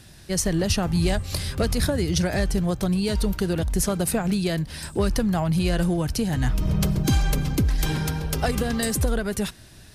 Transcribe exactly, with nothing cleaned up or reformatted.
لا شعبية واتخاذ إجراءات وطنية تنقذ الاقتصاد فعليا وتمنع انهياره وارتهانه. أيضا استغربت